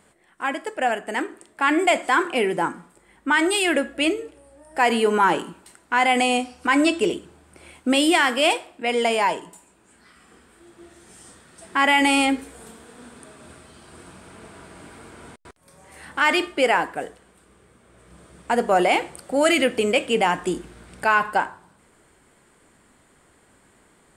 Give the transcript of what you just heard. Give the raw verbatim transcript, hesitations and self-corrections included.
അടുത്ത പ്രവർത്തനം കണ്ടെത്താം എഴുതാം. മഞ്ഞയുടുപ്പിൻ കരിയുമായി. ആരാണ്? മഞ്ഞക്കിളി. മെയ്യാകെ വെള്ളയായി. ആരാണ്? അരിപ്പിറാക്കൾ. അതുപോലെ കൂരിരുട്ടിൻ്റെ കിടാത്തി കാക്ക.